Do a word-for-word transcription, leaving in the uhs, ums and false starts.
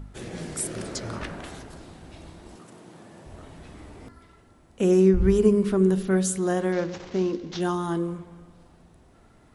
A reading from the first letter of Saint John.